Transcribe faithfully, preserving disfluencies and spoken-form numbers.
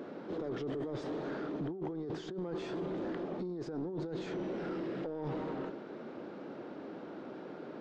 tak żeby Was długo nie trzymać i nie zanudzać, o